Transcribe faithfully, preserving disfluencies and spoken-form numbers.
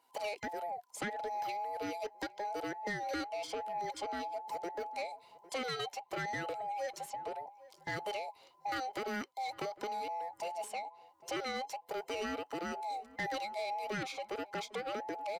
ಯೋಚಿಸಿದ್ದರು. ಆದರೆ ನಂತರ ಈ ಕಲ್ಪನೆಯನ್ನು ತ್ಯಜಿಸಿ ಚಲನಚಿತ್ರ ತಯಾರಕರಾಗಿ ಅವರಿಗೆ ನಿರಾಶ್ರಿತರ ಕಷ್ಟಗಳ ಬಗ್ಗೆ